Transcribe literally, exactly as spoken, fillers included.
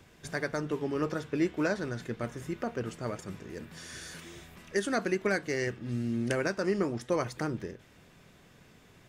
destaca tanto como en otras películas en las que participa, pero está bastante bien. Es una película que, la verdad, también me gustó bastante.